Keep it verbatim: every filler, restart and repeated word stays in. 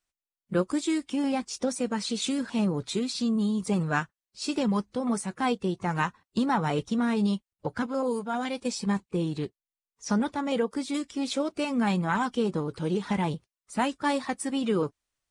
ろくじゅうきゅうや千歳橋周辺を中心に以前は市で最も栄えていたが、今は駅前にお株を奪われてしまっている。そのためろくじゅうきゅう商店街のアーケードを取り払い、再開発ビルを